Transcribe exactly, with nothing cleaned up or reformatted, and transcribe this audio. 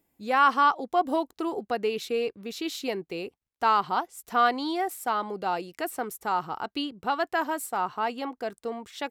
याः उपभोक्तृ उपदेशे विशिष्यन्ते, ताः स्थानीय सामुदायिक संस्थाः अपि भवतः साहाय्यं कर्तुं शक्नुवन्ति।